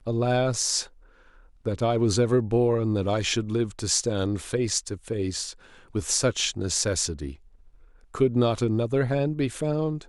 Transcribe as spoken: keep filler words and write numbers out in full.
Alas, that I was ever born, that I should live to stand face to face with such necessity. Could not another hand be found?